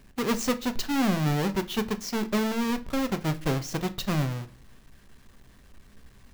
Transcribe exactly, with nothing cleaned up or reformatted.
It was such a tiny mirror that she could see only a part of her face at a time.